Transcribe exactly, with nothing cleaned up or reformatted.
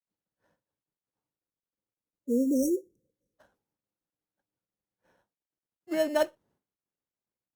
อือฮึ เรื่องนั้น